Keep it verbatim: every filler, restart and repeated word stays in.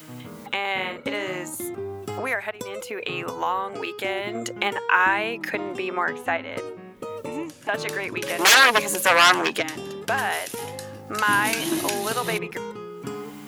and it is, we are heading into a long weekend, and I couldn't be more excited. Mm-hmm. Such a great weekend, not only because it's a long weekend, but my little baby girl